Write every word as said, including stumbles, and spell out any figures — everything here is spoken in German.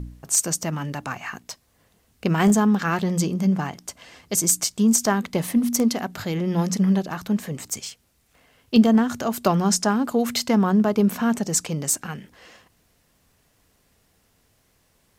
das der Mann dabei hat. Gemeinsam radeln sie in den Wald. Es ist Dienstag, der fünfzehnten April neunzehnhundertachtundfünfzig. In der Nacht auf Donnerstag ruft der Mann bei dem Vater des Kindes an.